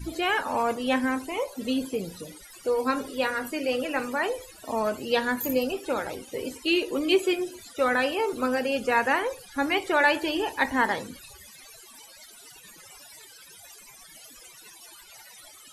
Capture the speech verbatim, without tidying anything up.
Inch है और यहाँ पे बीस इंच है। तो हम यहाँ से लेंगे लंबाई और यहाँ से लेंगे चौड़ाई। तो इसकी उन्नीस इंच चौड़ाई है मगर ये ज़्यादा है, हमें चौड़ाई चाहिए अठारह इंच।